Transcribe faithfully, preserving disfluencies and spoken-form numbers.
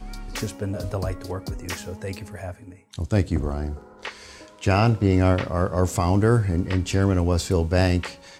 It's just been a delight to work with you, so thank you for having me. Well, thank you, Brian. John, being our, our, our founder and, and chairman of Westfield Bank,